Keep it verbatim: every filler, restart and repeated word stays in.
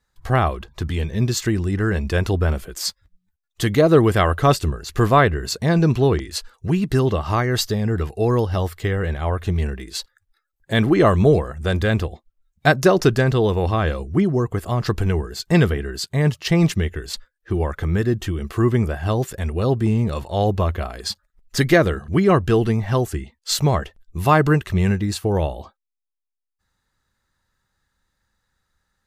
Proud to be an industry leader in dental benefits. Together with our customers, providers, and employees, we build a higher standard of oral health care in our communities. And we are more than dental. At Delta Dental of Ohio, we work with entrepreneurs, innovators, and changemakers who are committed to improving the health and well-being of all Buckeyes. Together, we are building healthy, smart, vibrant communities for all.